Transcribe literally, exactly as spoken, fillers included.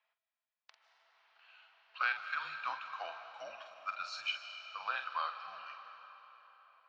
Plan Philly Doctor Colt called the decision the landmark ruling.